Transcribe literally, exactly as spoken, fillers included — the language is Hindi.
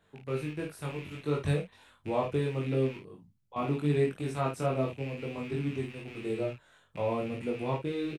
वो प्रसिद्ध एक समुद्र तट है। वहाँ पे मतलब बालू के रेत के साथ साथ आपको मतलब मंदिर भी देखने को मिलेगा। और मतलब वहाँ पे